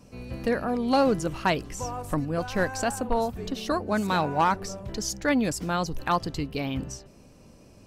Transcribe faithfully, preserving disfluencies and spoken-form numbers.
There are loads of hikes, from wheelchair accessible to short one-mile walks to strenuous miles with altitude gains.